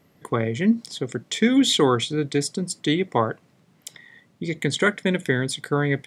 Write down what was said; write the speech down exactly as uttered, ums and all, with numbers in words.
equation. So for two sources a distance d apart, you get constructive interference occurring at